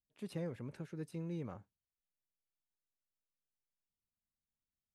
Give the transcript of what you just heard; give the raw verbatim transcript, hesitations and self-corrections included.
之前有什么特殊的经历吗？